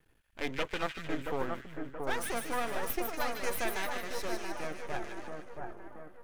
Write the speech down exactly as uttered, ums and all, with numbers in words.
Ain't nothing I can do for you. First and foremost, people like this are not going to show you their best.